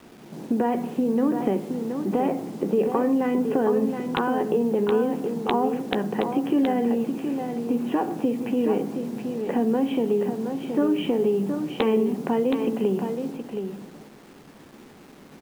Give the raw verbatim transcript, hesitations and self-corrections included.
But he noted that the online firms are in the midst of a particularly disruptive period, commercially, socially, and politically.